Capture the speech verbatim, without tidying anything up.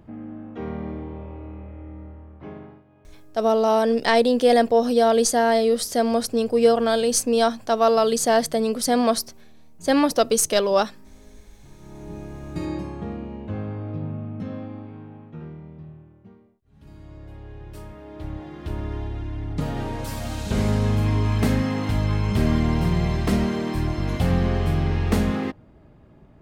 Tavallaan äidinkielen pohjaa lisää ja just semmoista niinku journalismia tavallaan lisää sitä niinku semmoista, semmoista opiskelua.